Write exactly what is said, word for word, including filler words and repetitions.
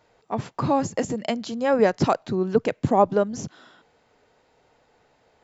of course as an engineer we are taught to look at problems